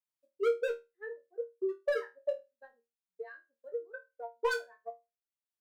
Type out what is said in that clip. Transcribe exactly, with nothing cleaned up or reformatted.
Bank ଉପରେ ମୋର ପ୍ରବଳ ରାଗ।